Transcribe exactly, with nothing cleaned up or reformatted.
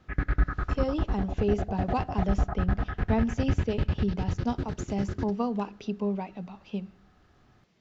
Clearly unfazed by what others think, Ramsay said he does not obsess over what people write about him.